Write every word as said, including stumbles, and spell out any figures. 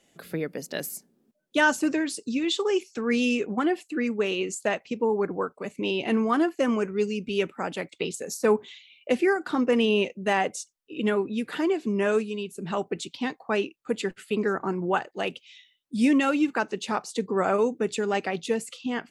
for your business? Yeah, so there's usually three, one of three ways that people would work with me. And one of them would really be a project basis. So if you're a company that, you know, you kind of know you need some help, but you can't quite put your finger on what, like, you know, you've got the chops to grow, but you're like, I just can't